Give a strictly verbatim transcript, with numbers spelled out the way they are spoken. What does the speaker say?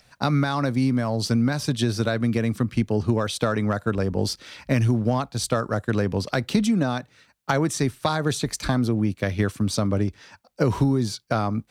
amount of emails and messages that I've been getting from people who are starting record labels and who want to start record labels. I kid you not, I would say five or six times a week I hear from somebody who is um,